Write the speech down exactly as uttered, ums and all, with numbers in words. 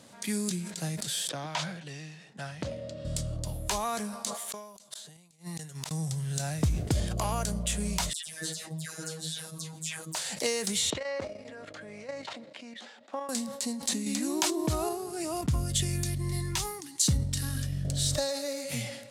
beauty like a starlit night. A waterfall singing in the moonlight. Autumn trees, every shade of creation keeps pointing to you. Oh, your poetry written in moments in time. Stay.